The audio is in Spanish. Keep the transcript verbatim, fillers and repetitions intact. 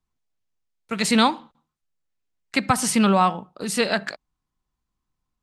Porque si no, ¿qué pasa si no lo hago? O sea,